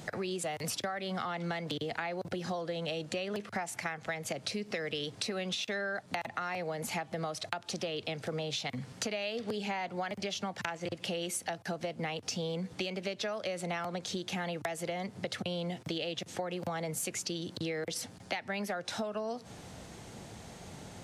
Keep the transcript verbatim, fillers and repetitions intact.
reason, starting on Monday, I will be holding a daily press conference at two thirty to ensure that Iowans have the most up-to-date information. Today, we had one additional positive case of COVID nineteen. The individual is an Allamakee County resident between the age of forty-one and sixty years. That brings our total